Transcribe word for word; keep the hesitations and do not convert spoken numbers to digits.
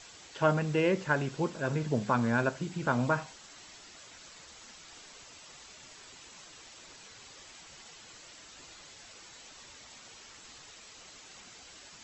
ชอนเมนเดสชาลีพุทธอะไรที่ผมฟังเลยนะแล้วพี่พี่ฟังปะ